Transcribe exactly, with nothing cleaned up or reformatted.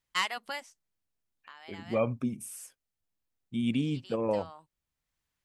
Claro, pues. A ver, a El ver. One Piece. Kirito. Kirito.